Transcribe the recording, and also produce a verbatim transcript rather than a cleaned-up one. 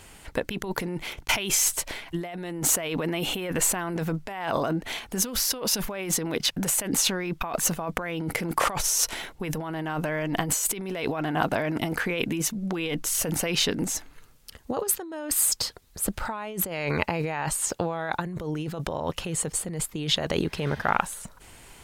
but people can taste lemon, say, when they hear the sound of a bell. And there's all sorts of ways in which the sensory parts of our brain can cross with one another and, and stimulate one another and, and create these weird sensations. What was the most surprising, I guess, or unbelievable case of synesthesia that you came across?